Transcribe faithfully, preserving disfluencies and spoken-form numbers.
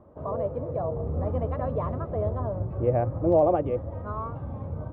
Con này chín chục, lại cái này cá đỏ dạ nó mắc tiền hơn cá hường. Vậy hả? Nó ngon lắm hả chị? Ngon.